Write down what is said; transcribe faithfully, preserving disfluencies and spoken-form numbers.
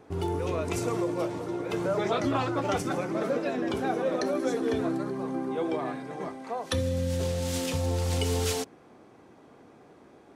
yawa yawa